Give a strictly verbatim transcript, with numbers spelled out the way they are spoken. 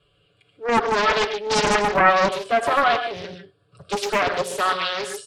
robotic neon world. That's all I can describe this song as.